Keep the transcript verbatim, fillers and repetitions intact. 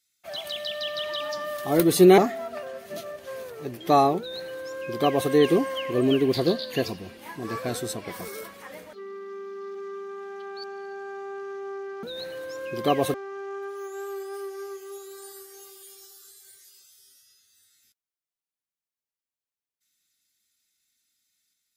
আৰু বেছি না দুটা দুটা পাছতে এইটো গোলমৰিটো গুঠাটো শেষ হ'ব মই দেখাই আছোঁ চাওক দুটা পাছত